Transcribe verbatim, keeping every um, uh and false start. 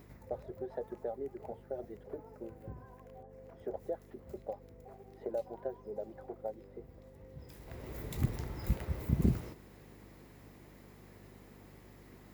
parce que ça te permet de construire des trucs que sur Terre tu ne peux pas. C'est l'avantage de la microgravité.